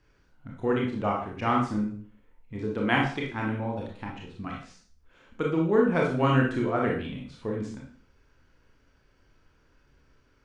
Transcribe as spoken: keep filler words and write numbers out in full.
According to Doctor Johnson, is a domestic animal that catches mice. But the word has one or two other meanings. For instance,